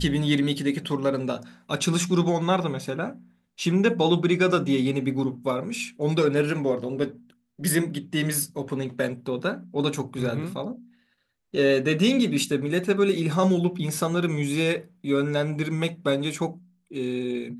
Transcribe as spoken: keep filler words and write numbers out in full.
iki bin yirmi ikideki turlarında. Açılış grubu onlardı mesela. Şimdi Balu Brigada diye yeni bir grup varmış. Onu da öneririm bu arada. Onu da bizim gittiğimiz opening band'ti o da. O da çok Hı güzeldi hı. falan. Ee, dediğin gibi işte millete böyle ilham olup insanları müziğe yönlendirmek bence çok e,